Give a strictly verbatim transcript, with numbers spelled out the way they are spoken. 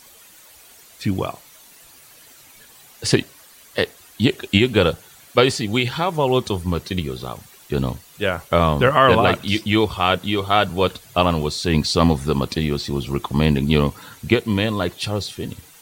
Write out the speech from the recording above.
too well. So uh, you, you gotta, but you see, we have a lot of materials out, you know. Yeah, um, there are a lot. Like you, you had, you had what Alan was saying. Some of the materials he was recommending. You know, get men like Charles Finney.